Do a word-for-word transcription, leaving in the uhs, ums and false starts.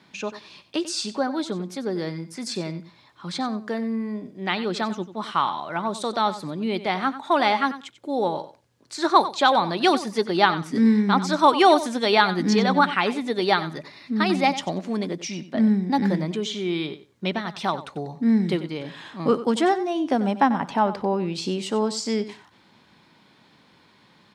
说，哎，奇怪，为什么这个人之前好像跟男友相处不好，然后受到什么虐待，他后来他过之后交往的又是这个样子、嗯、然后之后又是这个样子、嗯、结了婚还是这个样子、嗯、他一直在重复那个剧本、嗯、那可能就是没办法跳脱、嗯、对不对、嗯、我, 我觉得那个没办法跳脱，与其说是